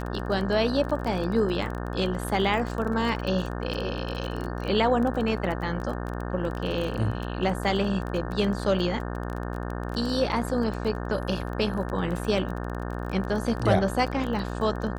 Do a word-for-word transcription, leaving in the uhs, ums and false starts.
y cuando hay época de lluvia, el salar forma, este, el agua no penetra tanto, por lo que la sal es este, bien sólida y hace un efecto espejo con el cielo. Entonces cuando yeah. sacas las fotos